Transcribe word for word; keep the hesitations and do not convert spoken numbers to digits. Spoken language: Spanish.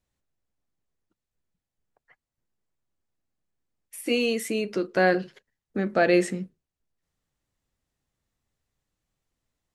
Sí, sí, total, me parece.